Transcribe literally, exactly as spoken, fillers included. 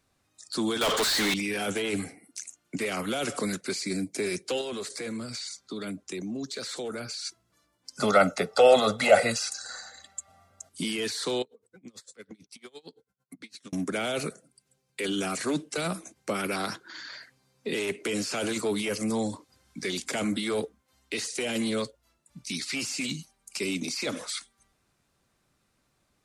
Tuve la posibilidad de, de hablar con el presidente de todos los temas durante muchas horas, durante todos los viajes, y eso nos permitió vislumbrar la ruta para eh, pensar el gobierno del cambio este año difícil que iniciamos.